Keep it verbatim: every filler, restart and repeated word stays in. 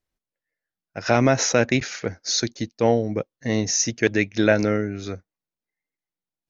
Ramassarif ce qui tombe ainsi que des glaneuses.